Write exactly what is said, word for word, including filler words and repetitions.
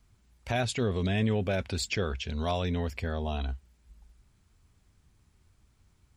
Pastor of Emmanuel Baptist Church in Raleigh, North Carolina.